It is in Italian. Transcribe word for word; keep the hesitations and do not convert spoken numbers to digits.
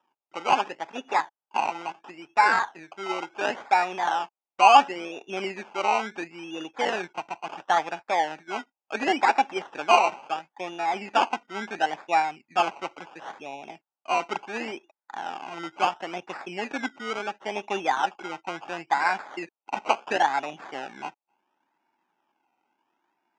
Il problema è che Patrizia ha un'attività il cui richiesta una base non indifferente di eloquenza, capacità oratorio, è diventata più estroversa, con aiutata appunto dalla sua, dalla sua professione. Uh, per cui ha uh, iniziato a mettersi molto di più in relazione con gli altri, a confrontarsi, a chiacchierare insomma.